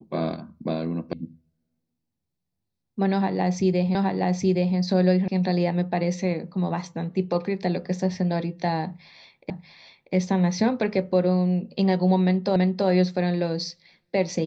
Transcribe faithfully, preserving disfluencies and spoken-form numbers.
va, va a dar unos pasos. Bueno, ojalá sí dejen, ojalá sí dejen solo el que en realidad me parece como bastante hipócrita lo que está haciendo ahorita esta nación, porque por un, en algún momento, momento ellos fueron los perseguidos